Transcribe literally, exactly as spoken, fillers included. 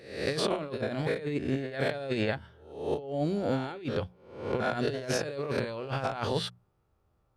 eso es lo que tenemos que lidiar cada día con un hábito. Por tanto, ya el cerebro creó los atajos